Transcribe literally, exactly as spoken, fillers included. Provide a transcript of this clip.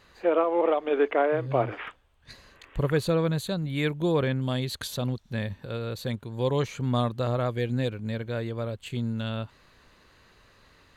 Հրավոր ամերիկայեն բարև։ Պրոֆեսոր Ավանեսյան, երկորեն մայիս քսանութն է, ասենք որոշ մարտահրավերներ ներկա եւ առաջին